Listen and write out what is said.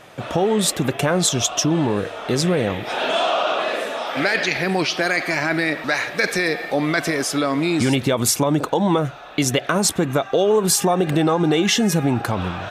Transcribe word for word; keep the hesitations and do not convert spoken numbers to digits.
Opposed to the cancer's tumor, Israel. Unity of Islamic Ummah is the aspect that all of Islamic denominations have in common.